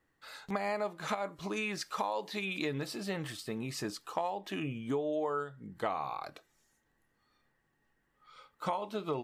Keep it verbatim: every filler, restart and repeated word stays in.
Man of God, please call to you. And this is interesting. He says, call to your God. Call to the